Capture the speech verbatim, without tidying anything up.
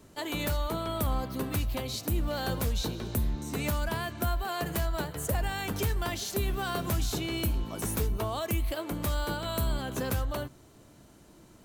دریا تو میکشتی باشی زیارت ببردم سرک مشتی باشی خواستگاری کم